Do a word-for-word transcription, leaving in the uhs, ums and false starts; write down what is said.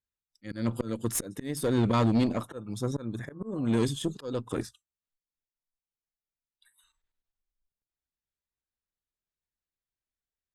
يعني انا كنت- لو كنت سالتني السؤال اللي بعده مين اكتر مسلسل بتحبه من يوسف شو، كنت هقول لك قيصر.